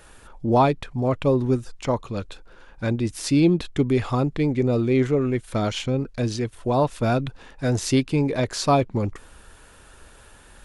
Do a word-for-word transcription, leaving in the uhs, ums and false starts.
white mottled with chocolate, and it seemed to be hunting in a leisurely fashion, as if well fed and seeking excitement.